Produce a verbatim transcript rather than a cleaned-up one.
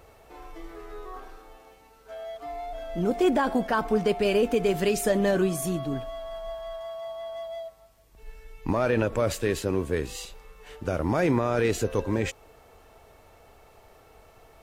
Nu te da cu capul de perete de vrei să nărui zidul. Mare năpastă e să nu vezi, dar mai mare e să tocmești